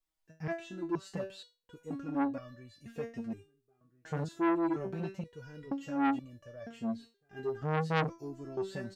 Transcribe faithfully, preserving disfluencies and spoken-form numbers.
Actionable steps to implement boundaries effectively, transforming your ability to handle challenging interactions and enhancing your overall sense